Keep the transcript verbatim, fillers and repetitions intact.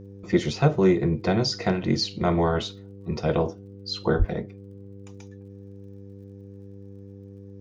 features heavily in Dennis Kennedy's memoirs entitled Square Peg.